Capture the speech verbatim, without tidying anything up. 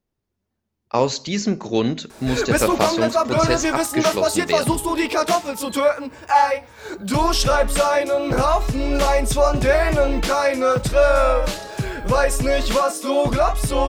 Aus diesem Grund muss der Verfassungsprozess wir wissen, was passiert, werden. Versuchst du die Kartoffel zu töten? Ey, du schreibst einen Haufen Lines, von denen keine trifft. Weiß nicht, was du glaubst, so